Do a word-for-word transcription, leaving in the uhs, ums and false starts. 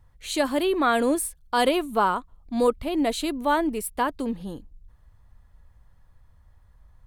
शहरी माणूस अरे व्वा मोठे नशीबवान दिसता तुम्ही.